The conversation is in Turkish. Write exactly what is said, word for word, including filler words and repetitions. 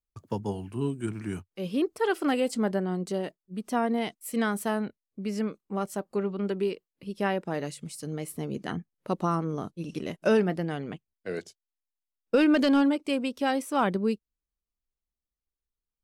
akbaba olduğu görülüyor. E, Hint tarafına geçmeden önce bir tane Sinan sen bizim WhatsApp grubunda bir hikaye paylaşmıştın Mesnevi'den. Papağanla ilgili. Ölmeden ölmek. Evet. Ölmeden ölmek diye bir hikayesi vardı. Bu